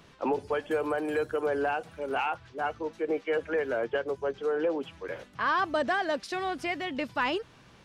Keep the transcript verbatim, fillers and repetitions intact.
અમુક પછી માની લો કે અમે લાખ લાખ લાખ રૂપિયાની કેસ લેલા હજારનું પંચરણ લેવું જ પડે. આ બધા લક્ષણો છે તે ડિફાઇન